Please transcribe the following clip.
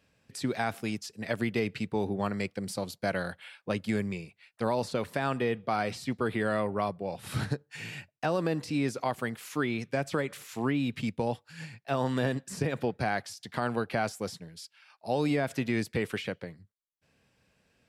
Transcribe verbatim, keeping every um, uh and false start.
to athletes and everyday people who want to make themselves better, like you and me. They're also founded by superhero Rob Wolf. L M N T is offering free, that's right, free people, Element sample packs to Carnivore Cast listeners. All you have to do is pay for shipping.